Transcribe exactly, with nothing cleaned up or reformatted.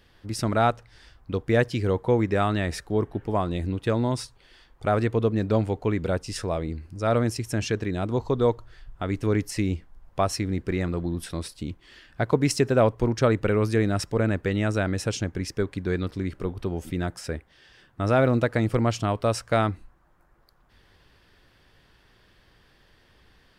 By som rád do piatich rokov, ideálne aj skôr, kupoval nehnuteľnosť, pravdepodobne dom v okolí Bratislavy. Zároveň si chcem šetriť na dôchodok a vytvoriť si pasívny príjem do budúcnosti. Ako by ste teda odporúčali prerozdeliť nasporené peniaze a mesačné príspevky do jednotlivých produktov vo Finaxe? Na záver len taká informačná otázka.